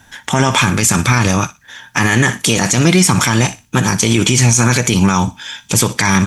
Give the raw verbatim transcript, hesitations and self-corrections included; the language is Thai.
พอเราผ่านไปสัมภาษณ์แล้วอะอันนั้นอะเกรดอาจจะไม่ได้สำคัญแล้วมันอาจจะอยู่ที่ทัศนคติของเราประสบการณ์